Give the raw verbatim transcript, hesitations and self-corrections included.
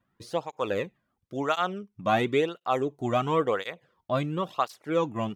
শিষ্যসকলে পুৰাণ, বাইবেল আৰু কোৰাণৰ দৰে অন্য শাস্ত্ৰীয় গ্ৰন্থ